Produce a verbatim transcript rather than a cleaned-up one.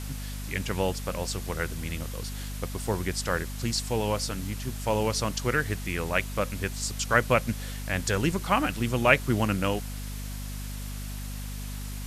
the intervals, but also what are the meaning of those. But before we get started, please follow us on YouTube, follow us on Twitter, hit the like button, hit the subscribe button, and uh, leave a comment, leave a like. We want to know